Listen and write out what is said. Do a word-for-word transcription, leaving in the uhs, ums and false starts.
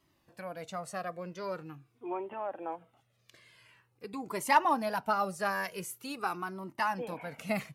Ciao Sara, buongiorno. Buongiorno. Dunque, siamo nella pausa estiva, ma non tanto sì. perché